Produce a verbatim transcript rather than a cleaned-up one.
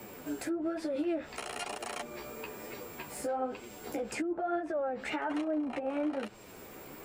Two of us are here. So the two of us are a traveling band of